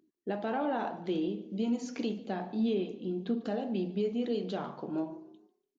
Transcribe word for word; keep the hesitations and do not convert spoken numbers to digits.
La parola "ve" viene scritta "ie" in tutta la Bibbia di re Giacomo.